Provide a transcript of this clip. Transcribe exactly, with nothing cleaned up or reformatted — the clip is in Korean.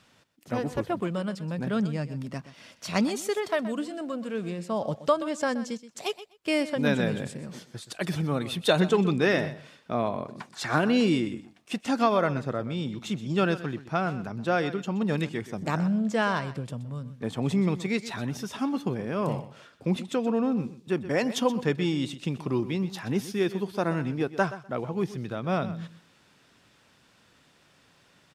살펴볼 만한 정말 네. 그런 이야기입니다. 자니스를 잘 모르시는 분들을 위해서 어떤 회사인지 짧게 설명 좀 해주세요. 짧게 설명하기 쉽지 않을 정도인데 어, 자니 키타가와라는 사람이 육십이 년에 설립한 남자 아이돌 전문 연예 기획사입니다. 남자 아이돌 전문. 네, 정식 명칭이 자니스 사무소예요. 네. 공식적으로는 이제 맨 처음 데뷔시킨 그룹인 자니스의 소속사라는 의미였다라고 하고 있습니다만.